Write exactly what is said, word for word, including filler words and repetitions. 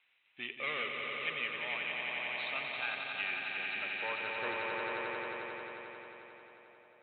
The herb hemorrhoid is sometimes used as an abortifacient.